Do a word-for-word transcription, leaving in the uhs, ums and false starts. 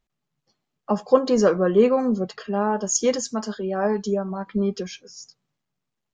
Aufgrund dieser Überlegungen wird klar, dass jedes Material diamagnetisch ist.